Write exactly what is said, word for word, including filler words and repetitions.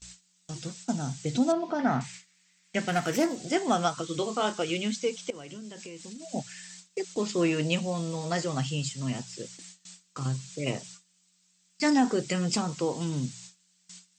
あ、どこかな、ベトナムかな。やっぱなんか全部、全部はなんかどこからか輸入してきてはいるんだけれども、結構そういう日本の同じような品種のやつがあって、じゃなくてもちゃんと、うん、